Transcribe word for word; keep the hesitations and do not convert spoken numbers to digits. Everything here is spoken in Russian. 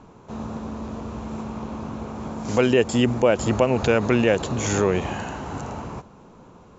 блядь ебать ебанутая блядь джой